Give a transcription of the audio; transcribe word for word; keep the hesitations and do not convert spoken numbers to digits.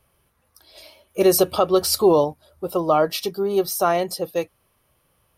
It is a public school with a large degree of scientific